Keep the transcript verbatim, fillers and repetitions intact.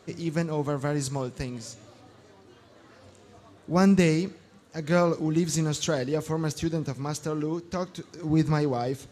even over very small things. One day, a girl who lives in Australia, a former student of Master Lu, talked with my wife